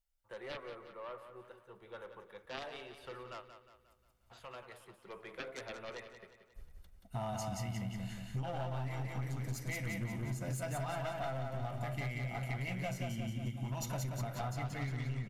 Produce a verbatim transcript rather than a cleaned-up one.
Me gustaría probar frutas tropicales, porque acá hay solo una zona que es subtropical, que es al noreste. Ah, sí, sí, sí. No, vale, por eso te espero. Esta, esta llamada era para tomarte a que, a que vengas y, y conozcas, y por acá siempre